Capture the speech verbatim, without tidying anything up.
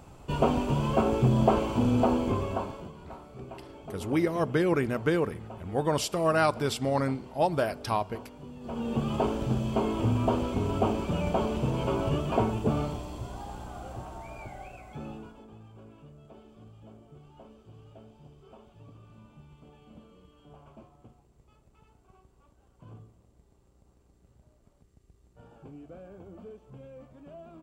Because we are building a building, and we're going to start out this morning on that topic.